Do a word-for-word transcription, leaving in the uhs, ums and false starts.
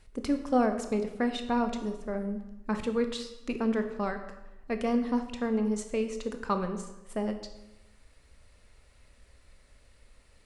The two clerks made a fresh bow to the throne, after which the under-clerk, again half turning his face to the Commons, said,